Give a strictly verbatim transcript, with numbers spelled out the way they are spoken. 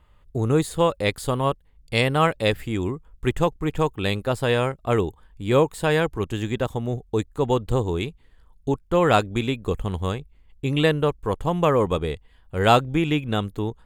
ঊনৈশ শ এক চনত এন আৰ এফ ইউ-ৰ পৃথক পৃথক লেংকাশ্বায়াৰ আৰু ইয়ৰ্কশ্বায়াৰ প্ৰতিযোগিতাসমূহ ঐক্যবদ্ধ হৈ উত্তৰ ৰাগবী লীগ গঠন হয়; ইংলেণ্ডত প্ৰথমবাৰৰ বাবে ৰাগবী লীগ নামটো